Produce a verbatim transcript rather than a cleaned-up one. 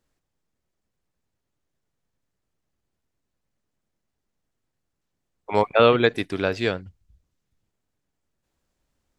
Como una doble titulación.